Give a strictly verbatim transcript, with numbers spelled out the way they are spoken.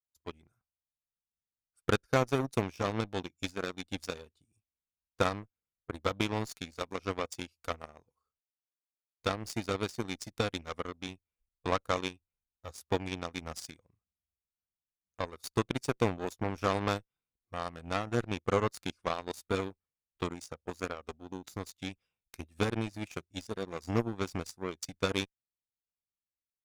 Hospodina. V predchádzajúcom žalme boli Izraeliti v zajatí. Tam, pri babylonských zavlažovacích kanáloch. Tam si zavesili citári na vrby, plakali a spomínali na Sion. Ale v stotridsiatom ôsmom žalme máme nádherný prorocký chválospev, ktorý sa pozerá do budúcnosti, keď verný zvyšok Izraela znovu vezme svoje citary